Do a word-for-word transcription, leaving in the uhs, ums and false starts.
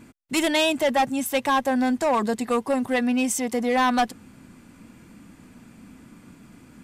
Ditën e njëjtë datë njëzet e katër nëntor do t'i kërkojnë kryeministrit Edi Ramët